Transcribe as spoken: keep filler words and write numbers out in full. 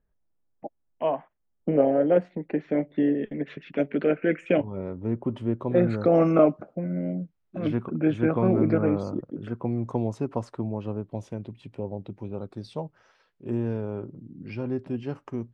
Ah, là, là c'est une question qui nécessite un peu de réflexion. Ouais, bah écoute, je vais quand Est-ce même, qu'on apprend je un vais, co- peu je des vais quand erreurs ou même, des euh, réussites? je vais quand même commencer parce que moi, j'avais pensé un tout petit peu avant de te poser la question. Et euh, j'allais te dire que